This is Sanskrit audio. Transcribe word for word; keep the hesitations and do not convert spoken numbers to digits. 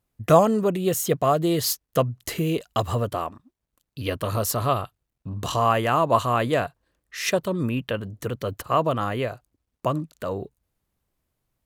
डान् वर्यस्य पादे स्तब्धे अभवताम्, यतः सः भायावहाय शतं मीटर् द्रुतधावनाय पङ्क्तौ।